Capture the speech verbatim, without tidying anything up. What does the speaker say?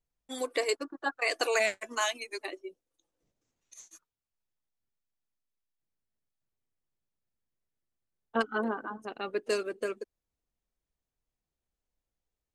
mudah itu kita kayak terlena gitu kan sih. Ah, ah, ah, ah, ah, betul betul betul.